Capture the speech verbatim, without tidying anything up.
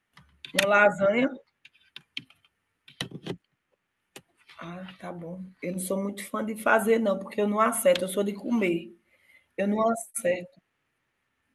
Uma lasanha. Ah, tá bom. Eu não sou muito fã de fazer, não, porque eu não acerto. Eu sou de comer. Eu não acerto.